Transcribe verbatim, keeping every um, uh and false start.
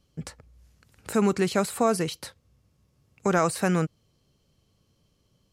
Vermutlich aus Vorsicht oder aus Vernunft.